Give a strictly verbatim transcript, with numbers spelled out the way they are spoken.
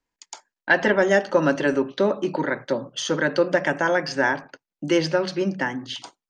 Ha treballat com a traductor i corrector, sobretot de catàlegs d'art, des dels vint anys.